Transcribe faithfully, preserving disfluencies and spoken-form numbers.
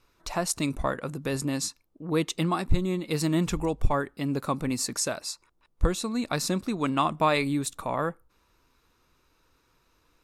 testing part of the business, which in my opinion is an integral part in the company's success. Personally, I simply would not buy a used car